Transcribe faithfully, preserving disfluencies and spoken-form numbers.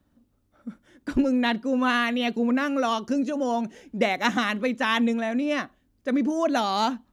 ก็มึงนัดกูมาเนี่ยกูมานั่งรอครึ่งชั่วโมงแดกอาหารไปจานนึงแล้วเนี่ยจะไม่พูดเหรอ